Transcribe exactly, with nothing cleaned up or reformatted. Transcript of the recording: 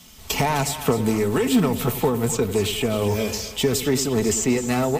cast from the original performance of this show yes. just recently to see it now.